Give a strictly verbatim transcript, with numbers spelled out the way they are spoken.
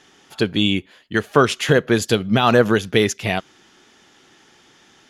to be your first trip is to Mount Everest base camp.